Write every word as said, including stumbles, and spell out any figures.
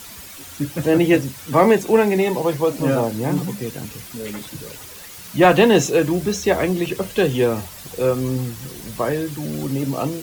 Wenn ich jetzt, war mir jetzt unangenehm, aber ich wollte es nur ja. sagen, ja? Okay, danke. Ja, ja, Dennis, du bist ja eigentlich öfter hier, ähm, weil du nebenan